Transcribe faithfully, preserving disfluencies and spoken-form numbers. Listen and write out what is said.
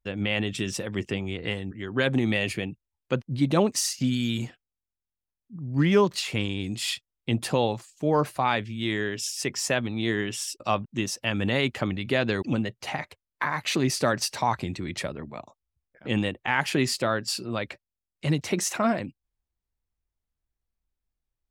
that manages everything in your revenue management, but you don't see real change until four or five years, six, seven years of this M and A coming together when the tech actually starts talking to each other well. Yeah. And it actually starts like, and it takes time.